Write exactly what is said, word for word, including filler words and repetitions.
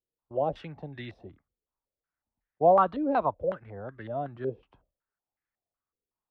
Washington, D C Well, I do have a point here beyond just